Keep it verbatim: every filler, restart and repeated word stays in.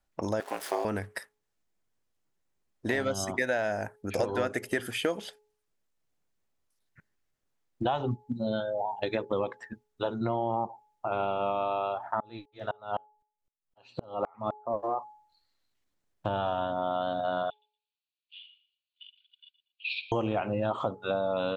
الله يكون في عونك. ليه بس آه، كده؟ بتقضي وقت شغل. كتير في الشغل؟ لازم آه، أقضي وقت، لأنه آه، حاليا أنا أشتغل أعمال حرة. آه، الشغل يعني ياخذ